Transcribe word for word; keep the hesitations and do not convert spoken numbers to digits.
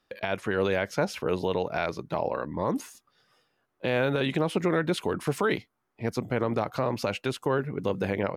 ad-free early access for as little as a dollar a month. And uh, you can also join our Discord for free. handsomepandom.com slash Discord. We'd love to hang out